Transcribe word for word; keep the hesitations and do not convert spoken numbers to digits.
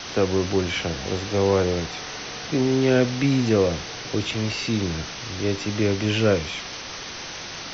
с тобой больше разговаривать. Ты меня обидела очень сильно. Я тебе обижаюсь.